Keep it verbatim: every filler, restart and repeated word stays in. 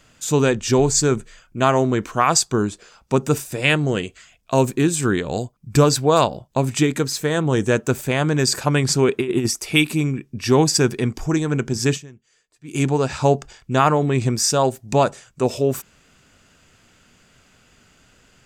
so that Joseph not only prospers, but the family of Israel does well, of Jacob's family, that the famine is coming, so it is taking Joseph and putting him in a position to be able to help not only himself, but the whole family.